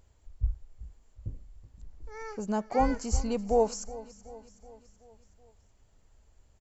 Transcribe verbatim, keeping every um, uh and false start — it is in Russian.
знакомьтесь лебовски